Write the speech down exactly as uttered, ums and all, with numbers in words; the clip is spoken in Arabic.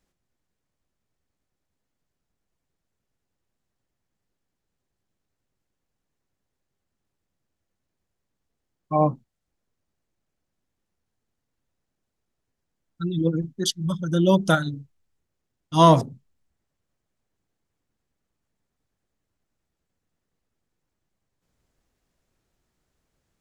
اه، اللي هو كشف البحر ده اللي هو بتاع ال- اه.